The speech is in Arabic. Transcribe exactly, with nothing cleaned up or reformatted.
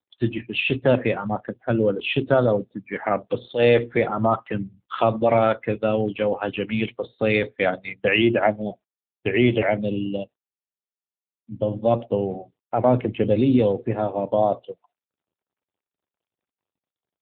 تجي في الشتاء في أماكن حلوة للشتاء، لو تجي حاب بالصيف في أماكن خضراء كذا وجوها جميل في الصيف، يعني بعيد عن بعيد عن ال... بالضبط، وأماكن جبلية وفيها غابات.